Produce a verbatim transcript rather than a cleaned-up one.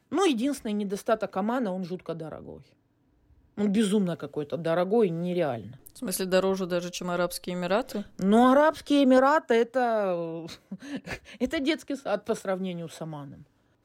Ну, единственный недостаток Омана, он жутко дорогой. Он безумно какой-то дорогой, нереально. В смысле, дороже даже, чем Арабские Эмираты? Ну, Арабские Эмираты это, это детский сад по сравнению с Оманом.